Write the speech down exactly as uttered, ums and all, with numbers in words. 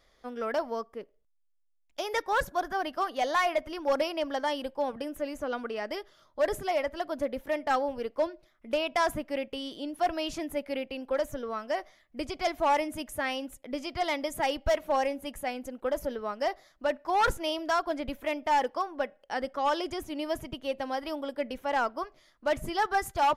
உங்களோட ஒர்க்கு. இந்த கோர்ஸ் பொறுத்த வரைக்கும் எல்லா இடத்துலையும் ஒரே நேமில் தான் இருக்கும் அப்படின்னு சொல்லி சொல்ல முடியாது. ஒரு சில இடத்துல கொஞ்சம் டிஃப்ரெண்ட்டாகவும் இருக்கும். டேட்டா செக்யூரிட்டி, இன்ஃபர்மேஷன் செக்யூரிட்டின்னு கூட சொல்லுவாங்க. Digital forensic science, digital and cyber forensic சயின்ஸ்ன்னு கூட சொல்லுவாங்க. பட் கோர்ஸ் நேம் தான் கொஞ்சம் டிஃப்ரெண்ட்டாக இருக்கும். பட் அது காலேஜஸ் யூனிவர்சிட்டிக்கு ஏற்ற மாதிரி உங்களுக்கு டிஃபர் ஆகும். But syllabus top